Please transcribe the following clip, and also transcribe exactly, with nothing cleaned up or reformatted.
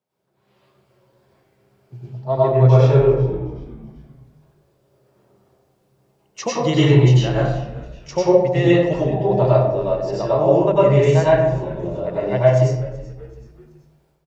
Tam bir başarı. Çok gerilmişler. Çok bir de toplum odaklılar mesela. Orada bireysel kullanıyorlar. Yani herkes